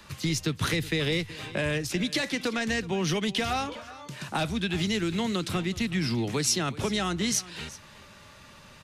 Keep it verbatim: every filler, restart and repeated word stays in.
Artiste préféré. Euh, c'est Mika qui est aux manettes. Bonjour Mika. À vous de deviner le nom de notre invité du jour. Voici un premier indice.